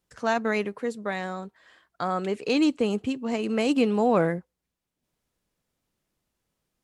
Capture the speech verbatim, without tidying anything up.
collaborator Chris Brown. Um, if anything, people hate Megan more.